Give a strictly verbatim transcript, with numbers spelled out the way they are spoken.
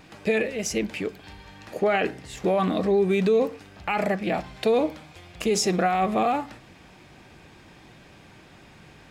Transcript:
Per esempio quel suono ruvido, arrabbiato, che sembrava